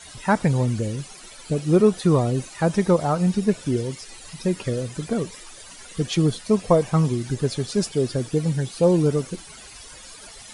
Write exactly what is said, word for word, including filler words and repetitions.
It happened one day that Little Two-Eyes had to go out into the fields to take care of the goat, but she was still quite hungry because her sisters had given her so little to